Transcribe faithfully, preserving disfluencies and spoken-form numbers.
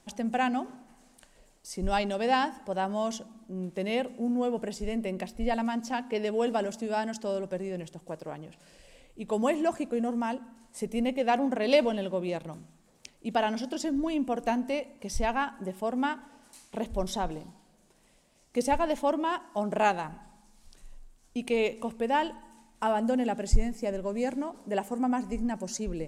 más temprano, si no hay novedad, podamos tener un nuevo presidente en Castilla-La Mancha que devuelva a los ciudadanos todo lo perdido en estos cuatro años. Y como es lógico y normal, se tiene que dar un relevo en el Gobierno. Y para nosotros es muy importante que se haga de forma responsable, que se haga de forma honrada y que Cospedal abandone la presidencia del Gobierno de la forma más digna posible.